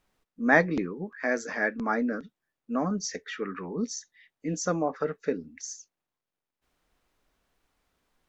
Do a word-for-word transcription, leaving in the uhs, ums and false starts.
Maglio has had minor, non-sexual roles in some of her films.